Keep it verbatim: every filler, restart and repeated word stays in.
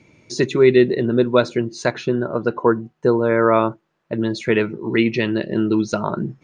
It is situated in the midwestern section of the Cordillera Administrative Region in Luzon.